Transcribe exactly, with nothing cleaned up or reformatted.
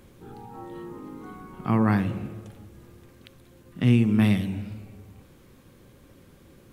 All right. Amen.